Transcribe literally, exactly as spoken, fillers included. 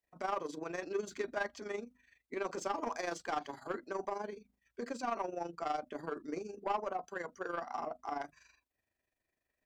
about is when that news get back to me, you know, because I don't ask God to hurt nobody, because I don't want God to hurt me. Why would I pray a prayer I, I